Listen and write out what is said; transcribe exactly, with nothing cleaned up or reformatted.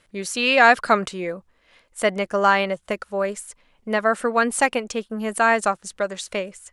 You see, I've come to you," said Nikolai in a thick voice, never for one second taking his eyes off his brother's face.